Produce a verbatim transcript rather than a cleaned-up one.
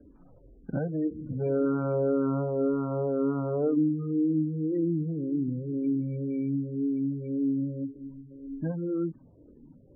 ألف لام